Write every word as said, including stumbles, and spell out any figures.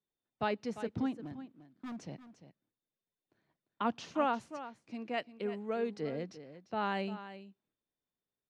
by disappointment, can't it? Our trust can get eroded by